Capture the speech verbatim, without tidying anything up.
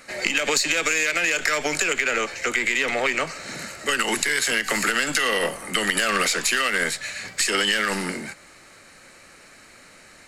Y la posibilidad de ganar y dar cada puntero, que era lo, lo que queríamos hoy, ¿no? Bueno, ustedes en el complemento dominaron las acciones, se adueñaron